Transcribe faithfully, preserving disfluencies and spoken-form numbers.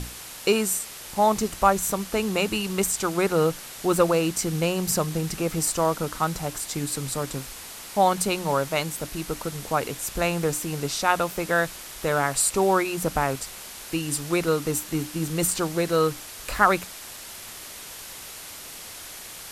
is haunted by something. Maybe Mister Riddle was a way to name something to give historical context to some sort of haunting or events that people couldn't quite explain. They're seeing the shadow figure. There are stories about these Riddle, this, these, these Mister Riddle characters